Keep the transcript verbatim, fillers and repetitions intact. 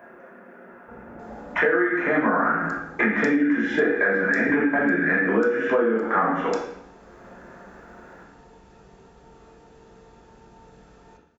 Terry Cameron continued to sit as an independent in the Legislative Council.